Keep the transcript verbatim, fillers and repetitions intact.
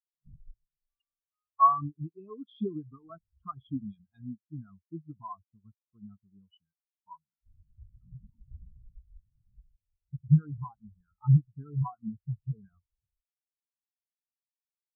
Um, yeah, let's shield it, but let's try shooting him. And, you know, this is the boss, so let's bring out the real shit. It's very hot in here. It's very hot in this volcano.